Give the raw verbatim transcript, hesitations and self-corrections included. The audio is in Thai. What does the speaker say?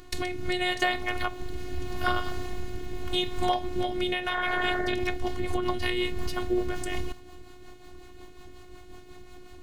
ไม่ไม่แน่ใจกันครับอ่ามีหมอหมอมีแนะนำไหมครับจริงๆผมมีคนต้องใช้แชมพูแบบไหน